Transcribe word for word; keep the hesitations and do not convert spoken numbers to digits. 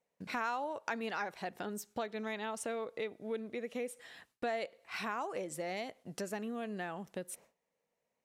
how, I mean, I have headphones plugged in right now, so it wouldn't be the case, but how is it? Does anyone know that's